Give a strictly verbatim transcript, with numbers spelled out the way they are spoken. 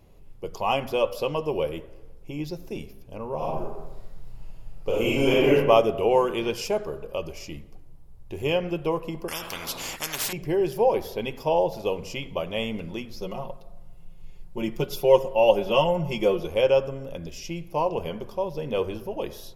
but climbs up some other way, he is a thief and a robber. But he who enters by the door is a shepherd of the sheep. To him the doorkeeper opens, and the sheep hear his voice, and he calls his own sheep by name and leads them out. When he puts forth all his own, he goes ahead of them, and the sheep follow him because they know his voice.